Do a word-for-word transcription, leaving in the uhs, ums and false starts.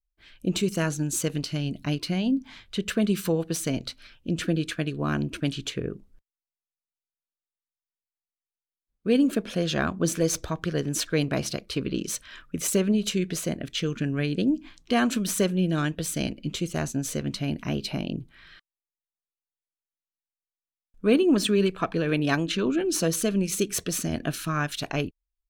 in two thousand seventeen eighteen to twenty-four percent in twenty twenty-one twenty-two. Reading for pleasure was less popular than screen-based activities, with seventy-two percent of children reading, down from seventy-nine percent in two thousand seventeen eighteen. Reading was really popular in young children, so seventy-six percent of five to eight